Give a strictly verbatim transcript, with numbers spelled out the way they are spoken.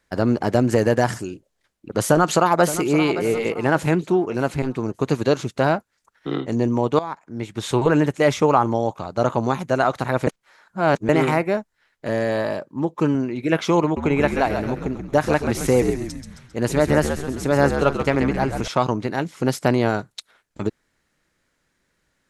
ادام ادام زي ده دخل. بس انا بصراحه، بس ايه, إيه اللي انا فهمته اللي انا فهمته من الكتب الفيديو اللي شفتها، مم. ان الموضوع مش بالسهوله ان انت تلاقي شغل على المواقع. ده رقم واحد، ده لا اكتر حاجه في. آه، تاني مم. حاجه، آه ممكن يجي لك شغل، ممكن يجي لك لا، يعني ممكن دخلك مش ثابت. يعني انا سمعت ناس سمعت ناس بتقول لك بتعمل مية ألف في الشهر و200000، وناس تانية